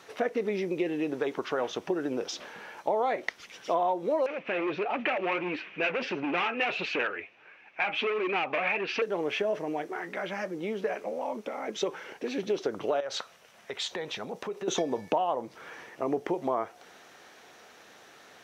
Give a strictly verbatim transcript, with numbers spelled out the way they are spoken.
effective as you can get it in the vapor trail, so put it in this. All right, uh, one other thing is that I've got one of these. Now, this is not necessary. Absolutely not, but I had it sitting on the shelf, and I'm like, my gosh, I haven't used that in a long time. So this is just a glass extension. I'm gonna put this on the bottom, and I'm gonna put my